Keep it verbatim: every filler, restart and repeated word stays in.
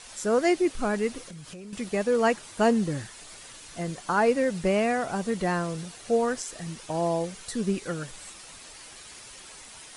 So they departed and came together like thunder, and either bare other down, horse and all, to the earth.